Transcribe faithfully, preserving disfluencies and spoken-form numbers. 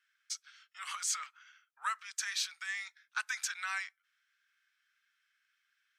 You know, it's a reputation thing. I think tonight